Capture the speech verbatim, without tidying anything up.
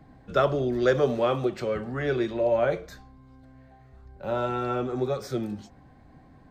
Double lemon one, which I really liked. Um, and we've got some